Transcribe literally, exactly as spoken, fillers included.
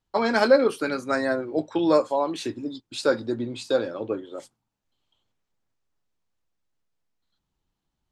Ama yani helal olsun en azından yani okulla falan bir şekilde gitmişler gidebilmişler yani o da güzel.